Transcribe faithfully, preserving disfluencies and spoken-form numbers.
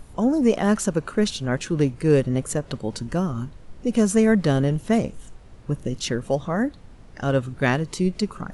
Only the acts of a Christian are truly good and acceptable to God, because they are done in faith, with a cheerful heart, out of gratitude to Christ.